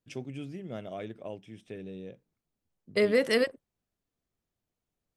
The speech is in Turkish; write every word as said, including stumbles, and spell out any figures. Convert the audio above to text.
Çok ucuz değil mi? Hani aylık altı yüz T L'ye bir Evet, evet.